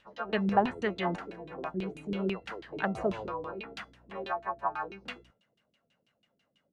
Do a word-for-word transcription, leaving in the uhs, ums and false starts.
the messages receive on social media.